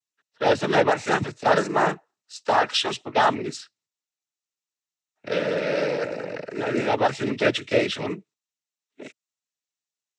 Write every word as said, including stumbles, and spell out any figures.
Χρειάζεται να υπάρχει αμφιθάρισμα στα άξιος ποτάμις. Ε, δηλαδή να υπάρχει και education.